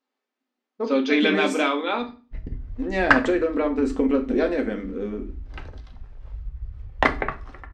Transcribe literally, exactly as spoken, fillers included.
No, Co, Jaylena jest... Browna? Nie, Jaylen Brown to jest kompletny, ja nie wiem.